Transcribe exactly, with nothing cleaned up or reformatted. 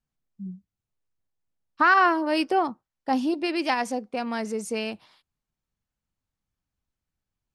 हाँ वही तो, कहीं पे भी जा सकते हैं मजे से।